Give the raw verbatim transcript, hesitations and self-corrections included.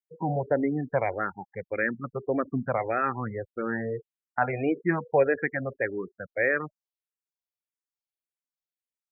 como también el trabajo, que por ejemplo tú tomas un trabajo y eso es, al inicio puede ser que no te guste, pero